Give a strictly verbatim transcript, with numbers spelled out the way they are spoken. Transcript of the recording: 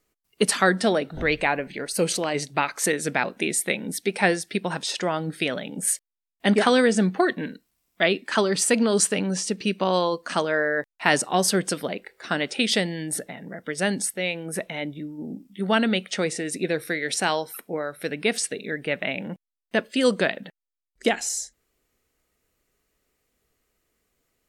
it's hard to like break out of your socialized boxes about these things because people have strong feelings. And yeah. color is important, right? Color signals things to people. Color has all sorts of like connotations and represents things. And you, you want to make choices either for yourself or for the gifts that you're giving that feel good. Yes.